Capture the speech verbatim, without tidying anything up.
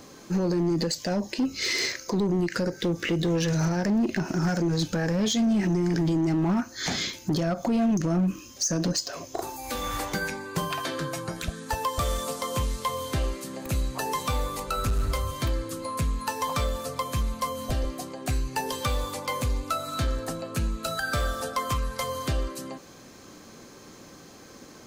Голені доставки, клубні картоплі дуже гарні, гарно збережені, гнилі нема. Дякуємо вам за доставку.